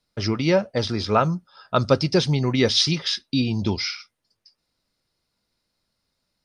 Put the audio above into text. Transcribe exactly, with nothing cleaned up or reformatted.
La majoria és l'Islam, amb petites minories sikhs i hindús.